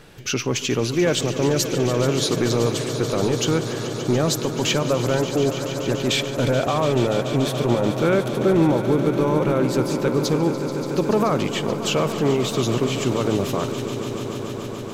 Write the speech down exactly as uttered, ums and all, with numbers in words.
w przyszłości rozwijać, natomiast należy sobie zadać pytanie, czy miasto posiada w ręku jakieś realne instrumenty, które mogłyby do realizacji tego celu doprowadzić. No, trzeba w tym miejscu zwrócić uwagę na fakt.